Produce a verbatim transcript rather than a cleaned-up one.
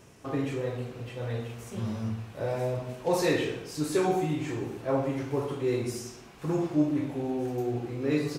PageRank antigamente. Sim. Uh, ou seja, se o seu vídeo é um vídeo português para o público inglês, você